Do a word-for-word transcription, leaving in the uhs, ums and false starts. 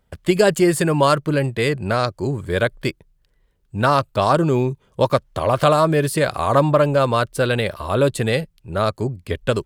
అతిగా చేసిన మార్పులంటే నాకు విరక్తి. నా కారును ఒక తళతళ మెరిసే ఆడంబరంగా మార్చాలనే ఆలోచనే నాకు గిట్టదు.